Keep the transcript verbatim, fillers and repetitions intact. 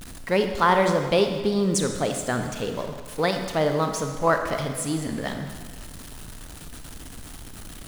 Great platters of baked beans were placed on the table, flanked by the lumps of pork that had seasoned them.